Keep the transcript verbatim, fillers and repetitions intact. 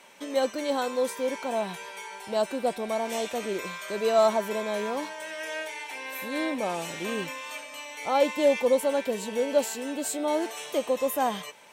脈に反応しているから、脈が止まらない限り首は外れないよ。つまり、相手を殺さなきゃ自分が死んでしまうってことさ。